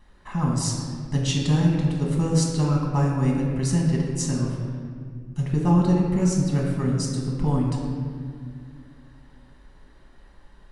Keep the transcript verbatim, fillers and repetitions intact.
house than she dived into the first dark byway that presented itself, and without any present reference to the point.